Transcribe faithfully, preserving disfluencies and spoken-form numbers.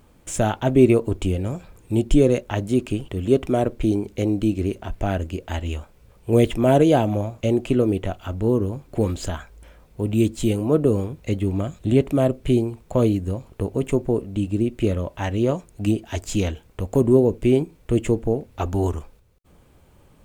Sa abiriyo otieno, nitiere Ajiki to liet mar piny en digri apar gi ariyo. Ng'wech mar yamo en kilomita aboro kuom sa. Odiechieng' modong' e juma, liet mar piny koidho to ochopo digri piero ariyo gi achiel, to koduogo piny to chopo aboro.